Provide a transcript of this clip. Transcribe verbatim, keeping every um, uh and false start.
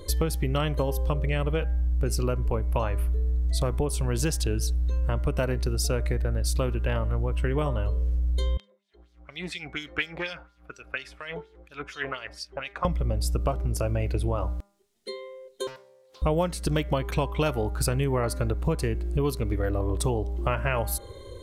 It's supposed to be nine volts pumping out of it, but it's eleven point five. So I bought some resistors and put that into the circuit, and it slowed it down and works really well now. I'm using Bubinga for the face frame. It looks really nice, and it complements the buttons I made as well. I wanted to make my clock level because I knew where I was going to put it. It wasn't going to be very level at all. Our house